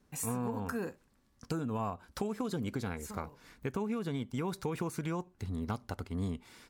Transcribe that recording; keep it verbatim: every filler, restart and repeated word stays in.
すごく、うんというのは、投票所に行くじゃないですか。で、投票所に行って、よし、投票するよってになった時に、